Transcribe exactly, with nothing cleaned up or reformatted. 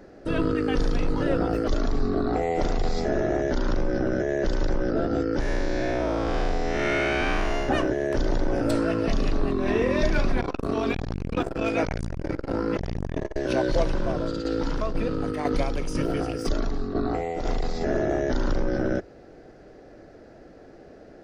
Já pode parar. A cagada que você fez nesse